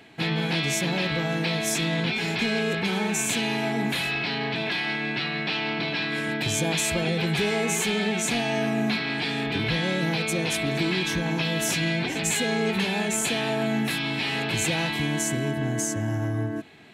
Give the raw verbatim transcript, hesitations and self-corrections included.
I decide why to hate myself, 'cause I swear that this is hell. The way I desperately try to save myself, 'cause I can't save myself.